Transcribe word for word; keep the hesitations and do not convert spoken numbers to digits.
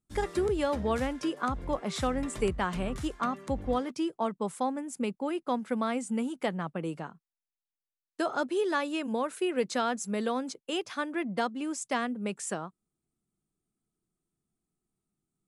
का two year warranty आपको assurance देता है कि आपको क्वालिटी और परफॉर्मेंस में कोई कॉम्प्रोमाइज नहीं करना पड़ेगा। तो अभी लाइए Morphy Richards मेलॉन्ज eight hundred W stand mixer.